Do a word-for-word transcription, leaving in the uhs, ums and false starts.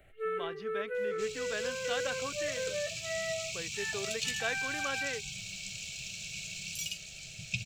माझी bank negative balance का दाखवते? पैसे चोरले की काय कोणी माझे?